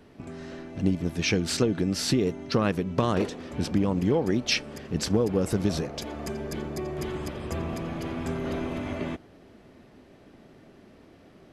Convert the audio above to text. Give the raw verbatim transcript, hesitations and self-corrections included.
And even if the show's slogan, "See it, drive it, buy it," is beyond your reach, it's well worth a visit.